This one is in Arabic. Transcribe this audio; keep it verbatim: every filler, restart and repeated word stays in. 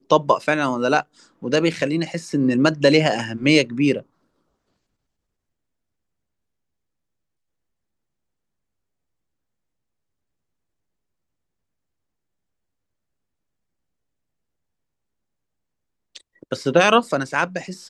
طبق فعلا ولا لا. وده بيخليني احس ان المادة ليها أهمية كبيرة. بس تعرف انا ساعات بحس